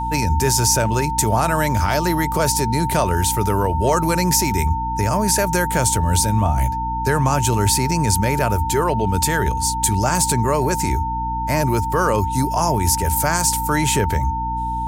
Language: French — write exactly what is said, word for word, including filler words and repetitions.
and disassembly to honoring highly requested new colors for their award-winning seating, they always have their customers in mind. Their modular seating is made out of durable materials to last and grow with you. And with Burrow, you always get fast, free shipping.